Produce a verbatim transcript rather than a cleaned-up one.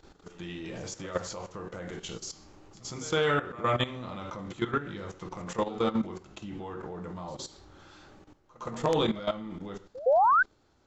the S D R software packages. Since they're running on a computer, you have to control them with the keyboard or the mouse. Controlling them with